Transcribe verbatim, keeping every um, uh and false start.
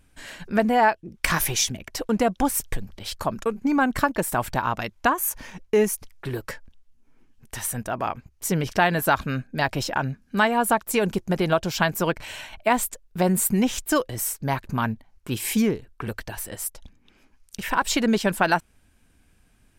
Wenn der Kaffee schmeckt und der Bus pünktlich kommt und niemand krank ist auf der Arbeit, das ist Glück. Das sind aber ziemlich kleine Sachen, merke ich an. Naja, sagt sie und gibt mir den Lottoschein zurück. Erst wenn es nicht so ist, merkt man, wie viel Glück das ist. Ich verabschiede mich und verlasse